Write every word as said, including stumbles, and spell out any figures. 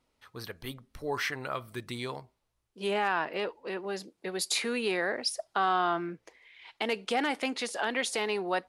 Was it a big portion of the deal? Yeah, it it was it was two years. Um, and again, I think just understanding what